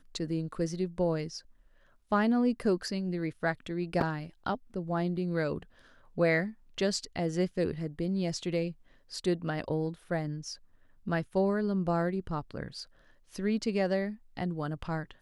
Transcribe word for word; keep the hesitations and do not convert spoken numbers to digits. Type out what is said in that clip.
to the inquisitive boys, finally coaxing the refractory Guy up the winding road, where, just as if it had been yesterday, stood my old friends, my four Lombardy poplars, three together and one apart.